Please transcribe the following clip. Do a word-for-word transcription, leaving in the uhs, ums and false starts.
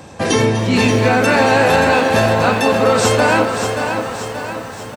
Κι η χαρά από μπροστά